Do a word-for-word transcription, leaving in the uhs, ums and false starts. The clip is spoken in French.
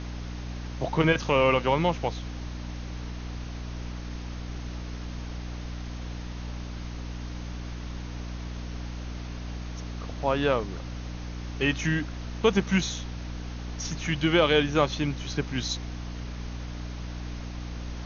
Pour connaître euh, l'environnement, je pense. C'est incroyable. Et tu... Toi, t'es plus... Si tu devais réaliser un film, tu serais plus